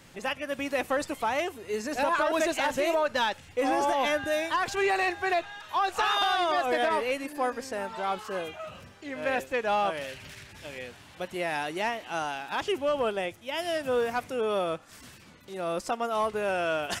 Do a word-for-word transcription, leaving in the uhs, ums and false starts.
Is that gonna be the first to five? Is this uh, the perfect I was just asking about that. Is oh. this the ending? Actually, an infinite on oh, oh, invested right. up. eighty-four percent drops it. Invested right. up. Okay. okay. But yeah, yeah. Uh, actually, Bobo, like, yeah, you know, have to, uh, you know, summon all the.